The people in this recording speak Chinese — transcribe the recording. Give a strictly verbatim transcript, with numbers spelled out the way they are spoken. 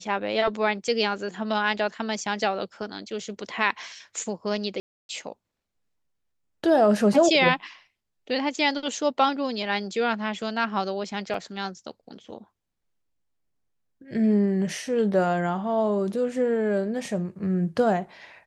下呗，要不然你这个样子，他们按照他们想找的，可能就是不太符合你的要求。对，首先既然对他既然都说帮助你了，你就让他说那好的，我想找什么样子的工作。嗯，是的，然后就是那什么，嗯，对，